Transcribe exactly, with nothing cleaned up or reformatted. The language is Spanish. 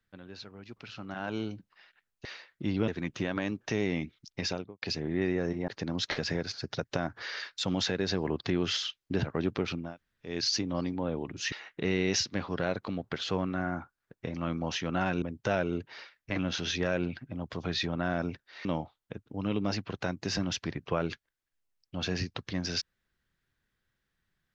Bueno, el desarrollo personal y bueno, definitivamente es algo que se vive día a día, que tenemos que hacer. Se trata, somos seres evolutivos. Desarrollo personal es sinónimo de evolución. Es mejorar como persona en lo emocional, mental, en lo social, en lo profesional. No, eh, uno de los más importantes en lo espiritual. No sé si tú piensas.